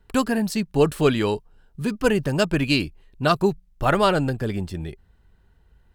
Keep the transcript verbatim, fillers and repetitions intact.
Cryptocurrency portfolio విపరీతంగా పెరిగి నాకు పరమానందం కలిగించింది.